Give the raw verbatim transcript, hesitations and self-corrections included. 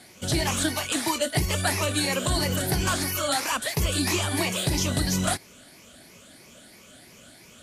Рап живе і буде, так тепер повір. Вулиця, це наша сила, рап, це і є ми. Якщо будеш про